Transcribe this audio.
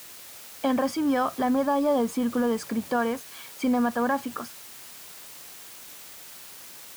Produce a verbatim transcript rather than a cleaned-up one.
En recibió la medalla del Círculo de Escritores Cinematográficos.